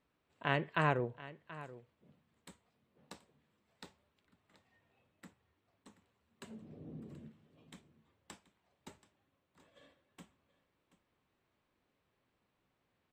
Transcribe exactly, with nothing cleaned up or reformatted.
An arrow. An arrow.